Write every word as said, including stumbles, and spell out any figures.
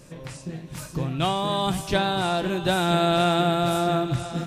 گناه کردم